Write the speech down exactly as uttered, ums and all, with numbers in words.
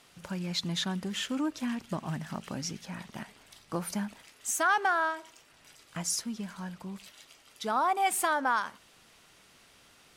پایش نشاند و شروع کرد با آنها بازی کردن. گفتم سمر. از توی حال گفت جان سمر.